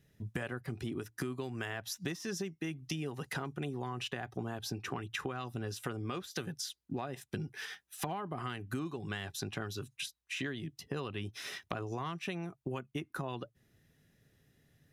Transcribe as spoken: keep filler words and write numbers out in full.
better compete with Google Maps. This is a big deal. The company launched Apple Maps in twenty twelve and has, for the most of its life, been far behind Google Maps in terms of just sheer utility by launching what it called